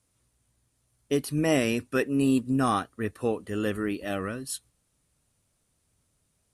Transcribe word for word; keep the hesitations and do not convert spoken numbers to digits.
It may, but need not, report delivery errors.